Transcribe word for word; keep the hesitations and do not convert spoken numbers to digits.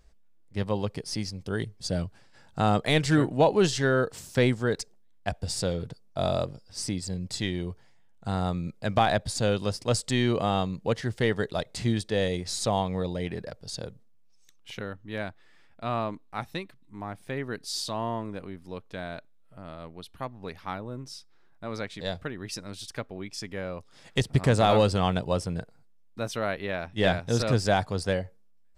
give a look at season three. So, um, Andrew, sure. what was your favorite episode of season two? Um, and by episode, let's let's do um, what's your favorite like Tuesday song related episode? Sure, yeah. Um, I think my favorite song that we've looked at uh, was probably Highlands. That was actually yeah. pretty recent. That was just a couple weeks ago. It's because um, I wasn't on it, wasn't it? That's right. Yeah. Yeah. yeah. It was because so, Zach was there.